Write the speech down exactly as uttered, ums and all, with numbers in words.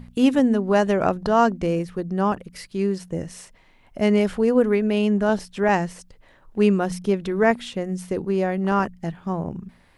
Even the weather of dog days would not excuse this, and if we would remain thus dressed, we must give directions that we are not at home.